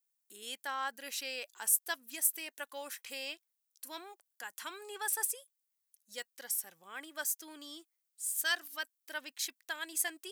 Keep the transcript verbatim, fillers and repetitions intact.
एतादृशे अस्तव्यस्ते प्रकोष्ठे त्वं कथं निवससि, यत्र सर्वाणि वस्तूनि सर्वत्र विक्षिप्तानि सन्ति?